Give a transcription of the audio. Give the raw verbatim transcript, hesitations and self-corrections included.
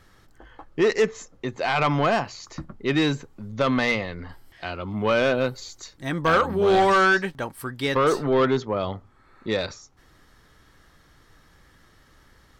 It, it's it's Adam West. It is the man, Adam West. And Burt Adam Ward. West. Don't forget. Burt Ward as well. Yes.